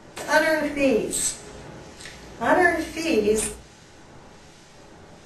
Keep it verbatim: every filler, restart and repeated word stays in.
Unearned fees. Unearned fees